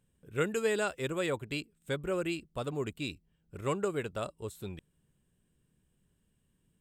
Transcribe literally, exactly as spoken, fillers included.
రెండువేల ఇరవై ఒకటి ఫిబ్రవరి పదమూడుకి రెండో విడత వస్తుంది.